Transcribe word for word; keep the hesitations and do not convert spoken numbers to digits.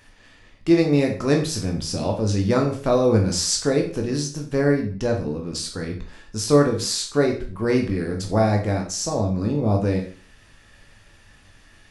giving me a glimpse of himself as a young fellow in a scrape that is the very devil of a scrape, the sort of scrape greybeards wag at solemnly while they